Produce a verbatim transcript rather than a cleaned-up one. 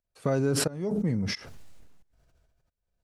İstifade eden yok muymuş?